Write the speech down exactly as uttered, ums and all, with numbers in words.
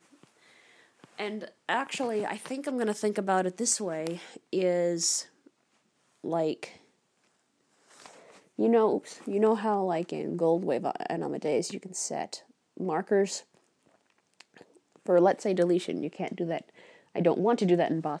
And actually, I think I'm going to think about it this way, is like, you know, you know how like in Goldwave and Amadeus you can set markers for, let's say, deletion. You can't do that. I don't want to do that in Bossa